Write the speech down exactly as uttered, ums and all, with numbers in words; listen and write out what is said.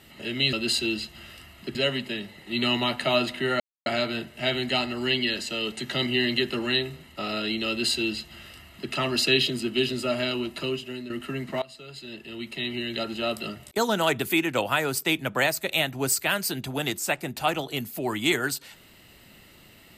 It means this is it's everything. You know, my college career, I haven't haven't gotten a ring yet. So to come here and get the ring, uh, you know, this is the conversations, the visions I had with Coach during the recruiting process, and, and we came here and got the job done. Illinois defeated Ohio State, Nebraska, and Wisconsin to win its second title in four years.